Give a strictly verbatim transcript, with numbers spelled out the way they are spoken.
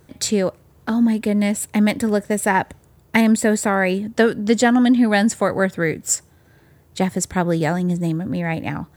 to, oh my goodness, I meant to look this up. I am so sorry. The the gentleman who runs Fort Worth Roots. Jeff is probably yelling his name at me right now.